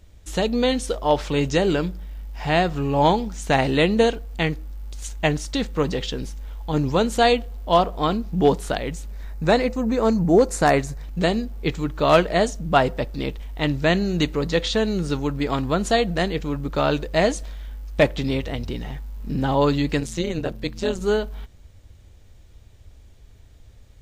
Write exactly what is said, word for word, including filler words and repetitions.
Segments of flagellum have long, cylinder and, and stiff projections on one side or on both sides. When it would be on both sides, then it would called as bipectinate, and when the projections would be on one side, then it would be called as pectinate antennae. Now you can see in the pictures uh,